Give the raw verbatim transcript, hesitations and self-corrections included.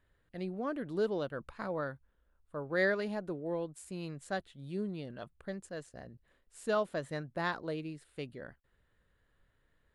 and he wondered little at her power, for rarely had the world seen such union of princess and sylph as in that lady's figure.